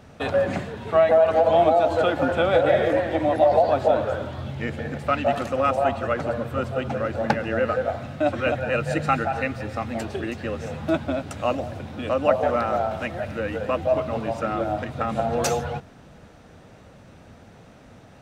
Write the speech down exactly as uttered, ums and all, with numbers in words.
Frank, what a performance. That's two from two out here. You might like this place, eh? Yeah, it's funny because the last feature race was my first feature race winning out here ever. So that, out of six hundred attempts or something, it's ridiculous. I'd, yeah. I'd like to uh, thank the club for putting on this uh, Pete Palmer Memorial.